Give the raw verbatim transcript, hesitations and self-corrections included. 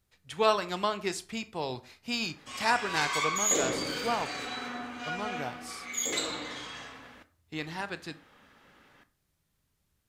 Dwelling among his people, he tabernacled among us and dwelt among us. He inhabited